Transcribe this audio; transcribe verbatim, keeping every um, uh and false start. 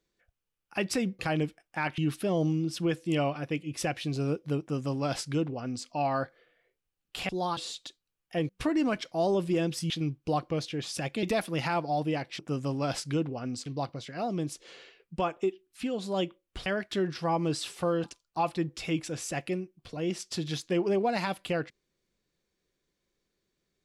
I'd say kind of action films with, you know, I think exceptions of the, the, the, the less good ones are lost and pretty much all of the M C U blockbusters second. They definitely have all the action, the, the less good ones and blockbuster elements, but it feels like character dramas first often takes a second place to just, they, they want to have character